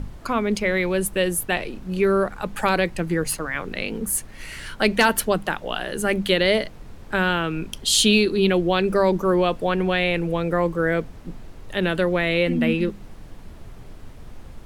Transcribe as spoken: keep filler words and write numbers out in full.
commentary was this, that you're a product of your surroundings. Like, that's what that was. I get it. Um, she, you know, one girl grew up one way and one girl grew up another way, and mm-hmm. they